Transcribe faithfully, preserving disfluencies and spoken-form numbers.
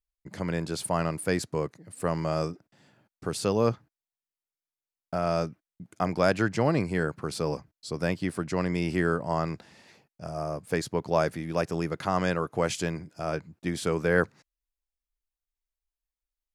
coming in just fine on Facebook from uh, Priscilla. Uh, I'm glad you're joining here, Priscilla. So thank you for joining me here on uh, Facebook Live. If you'd like to leave a comment or a question, uh, do so there.